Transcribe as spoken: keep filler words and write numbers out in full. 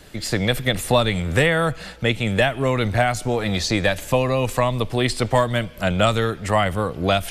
Significant flooding there, making that road impassable, and you see that photo from the police department. Another driver left